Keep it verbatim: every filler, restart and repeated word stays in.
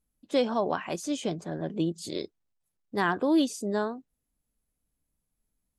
最后我还是选择了离职。那路易斯呢？